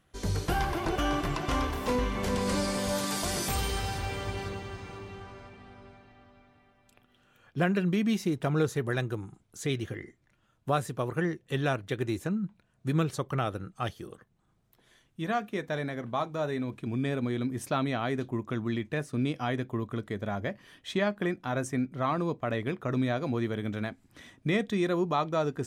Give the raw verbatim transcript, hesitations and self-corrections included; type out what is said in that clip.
London BBC தமிழோசை வழங்கும் செய்திகள். வாசிப்பவர்கள் L R Jagadeesan, Vimal Chokkanathan ஆகியோர். ஈராக்கிய தலைநகர் பாக்தாதை நோக்கி முன்னேற முயலும் இஸ்லாமிய ஆயுத குழுக்கள் உள்ளிட்ட சுன்னி ஆயுத குழுக்களுக்கு எதிராக ஷியாக்களின் அரசின் இராணுவ படைகள் கடுமையாக மோதி வருகின்றன. நேற்று இரவு பாக்தாதுக்கு